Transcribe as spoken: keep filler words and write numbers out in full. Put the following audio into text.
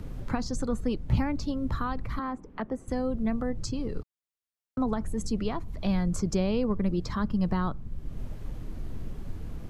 Precious Little Sleep Parenting Podcast, episode number two. I'm Alexis G B F, and today we're going to be talking about